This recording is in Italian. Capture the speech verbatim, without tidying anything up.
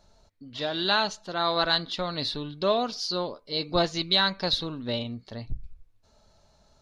Giallastra o arancione sul dorso e quasi bianca sul ventre.